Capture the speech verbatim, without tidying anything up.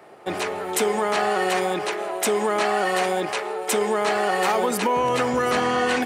To run, to run, to run. I was born to run.